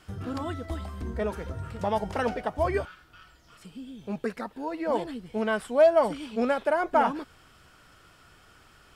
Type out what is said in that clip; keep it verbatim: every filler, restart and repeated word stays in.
Pero oye, pollo. ¿Qué es lo que? ¿Qué? Vamos a comprar un picapollo. Sí. Un picapollo. Un anzuelo. Sí. Una trampa.